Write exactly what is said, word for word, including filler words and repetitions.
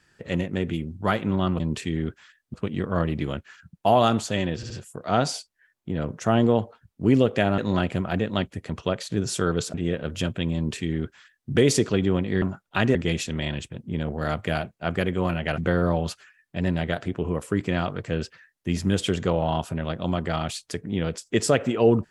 and it may be right in line into what you're already doing. All I'm saying is, is for us, you know, Triangle, we looked at it, I didn't like them. I didn't like the complexity of the service idea of jumping into basically doing I did irrigation management, you know, where I've got, I've got to go in, I got barrels, and then I got people who are freaking out because these misters go off and they're like, oh my gosh, it's a, you know, it's, it's like the old